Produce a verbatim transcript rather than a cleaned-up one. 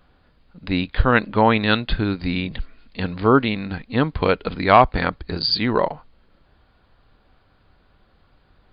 the current going into the inverting input of the op amp is zero.